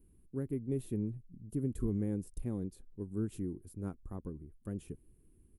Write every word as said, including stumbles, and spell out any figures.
Recognition given to a man's talent or virtue is not properly friendship.